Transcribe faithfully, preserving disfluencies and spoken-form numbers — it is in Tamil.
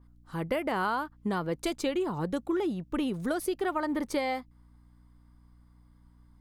அடடா, நான் வெச்ச செடி அதுக்குள்ள இப்படி இவ்ளோ சீக்கிரம் வளர்ந்துருச்சே!